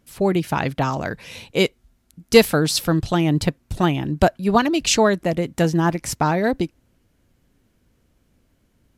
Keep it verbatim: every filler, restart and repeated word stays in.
forty-five dollars. It differs from plan to plan, but you want to make sure that it does not expire because